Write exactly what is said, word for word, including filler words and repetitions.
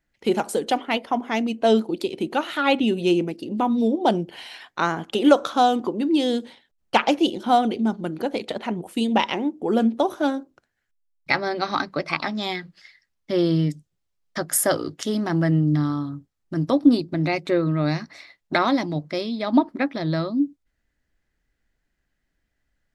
Thì thật sự trong hai không hai tư của chị thì có hai điều gì mà chị mong muốn mình, à, kỷ luật hơn, cũng giống như cải thiện hơn để mà mình có thể trở thành một phiên bản của Linh tốt hơn? Cảm ơn câu hỏi của Thảo nha. Thì thật sự khi mà mình ờ, mình tốt nghiệp, mình ra trường rồi á, đó là một cái dấu mốc rất là lớn